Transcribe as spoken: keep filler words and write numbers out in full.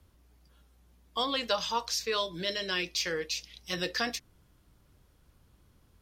Only the Hawkesville Mennonite Church and the Country